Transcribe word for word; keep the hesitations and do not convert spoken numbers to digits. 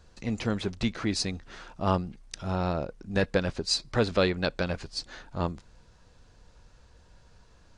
in terms of decreasing um, uh, net benefits, present value of net benefits. Um,